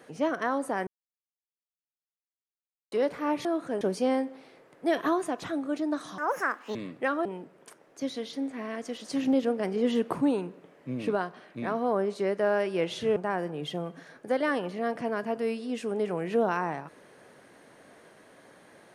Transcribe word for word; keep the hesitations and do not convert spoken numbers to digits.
像 Elsa， 觉得她是很首先，那个 Elsa 唱歌真的好好，嗯，然后嗯，就是身材啊，就是就是那种感觉，就是 Queen，嗯、是吧？嗯、然后我就觉得也是大的女生，我在亮颖身上看到她对于艺术那种热爱啊。